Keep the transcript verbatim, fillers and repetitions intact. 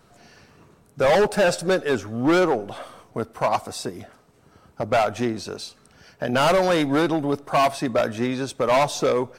The Old Testament is riddled with prophecy about Jesus. And not only riddled with prophecy about Jesus, but also